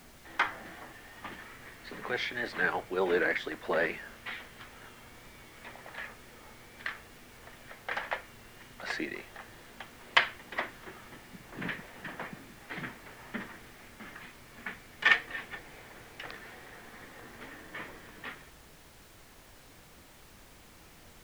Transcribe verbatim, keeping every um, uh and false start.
So the question is now, will it actually play a C D?